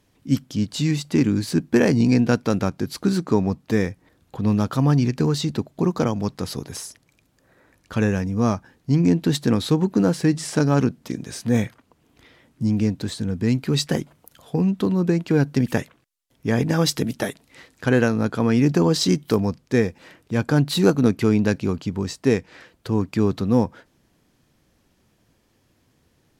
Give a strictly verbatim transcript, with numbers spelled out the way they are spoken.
一喜一憂している薄っぺらい人間だったんだってつくづく思って、この仲間に入れてほしいと心から思ったそうです。彼らには人間としての素朴な誠実さがあるっていうんですね。人間としての勉強したい、本当の勉強をやってみたい、やり直してみたい、彼らの仲間に入れてほしいと思って、夜間中学の教員だけを希望して東京都の